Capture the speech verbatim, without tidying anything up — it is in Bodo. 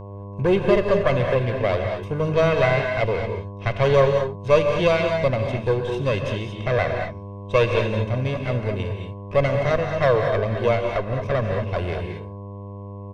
बैफोर कम्पानिफोरनिफ्राय थुलुंगा ला आरो हाथायाव जायखिया गोनांथिखौ सिनायथि खालाम जायजों नोंथांनि आंगोनि गोनांथार फाव फालांगिया आबुं खालामनो हायो।